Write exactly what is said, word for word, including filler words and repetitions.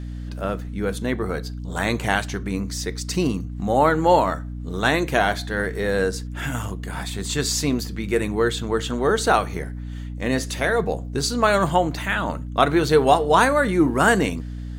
of U S neighborhoods, Lancaster being sixteen. More and more, Lancaster is, oh gosh, it just seems to be getting worse and worse and worse out here. And it's terrible. This is my own hometown. A lot of people say, well, why are you running?